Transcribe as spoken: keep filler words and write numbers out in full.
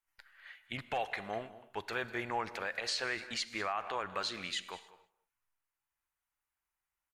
Il Pokémon potrebbe inoltre essere ispirato al basilisco.